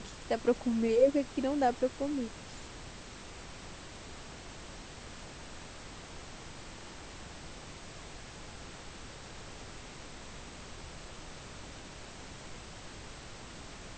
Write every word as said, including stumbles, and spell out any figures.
dá pra eu comer e o que, que não dá pra eu comer.